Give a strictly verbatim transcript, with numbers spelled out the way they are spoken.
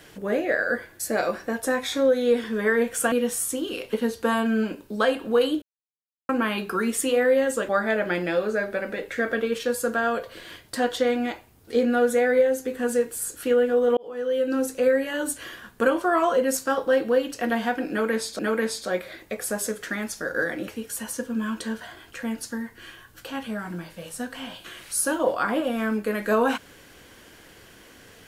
wear. So that's actually very exciting to see. It has been lightweight on my greasy areas like forehead and my nose. I've been a bit trepidatious about touching in those areas because it's feeling a little oily in those areas. But overall, it has felt lightweight, and I haven't noticed noticed like excessive transfer or any excessive amount of transfer of cat hair onto my face. Okay, so I am gonna go ahead